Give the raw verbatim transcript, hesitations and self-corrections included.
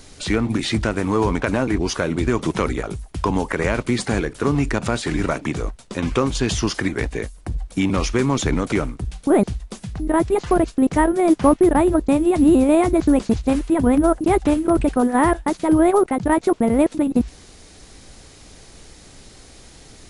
Visita de nuevo mi canal y busca el video tutorial, cómo crear pista electrónica fácil y rápido. Entonces suscríbete. Y nos vemos en Otion. Bueno, gracias por explicarme el copyright, no tenía ni idea de su existencia. Bueno, ya tengo que colgar. Hasta luego, catracho, perder.